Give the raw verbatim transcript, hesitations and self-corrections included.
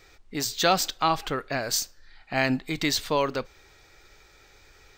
is just after S, and it is for the